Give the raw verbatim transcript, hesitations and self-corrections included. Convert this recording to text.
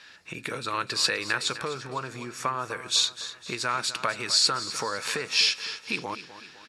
He goes on to say, now suppose one of you fathers is asked by his son for a fish. He won't